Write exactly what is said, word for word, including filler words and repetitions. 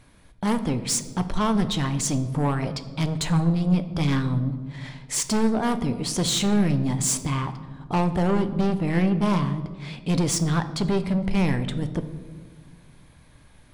others apologizing for it and toning it down, still others assuring us that, although it be very bad, it is not to be compared with the